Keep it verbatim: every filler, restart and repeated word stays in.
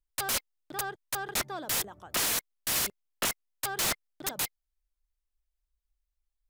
طلب لقد طلب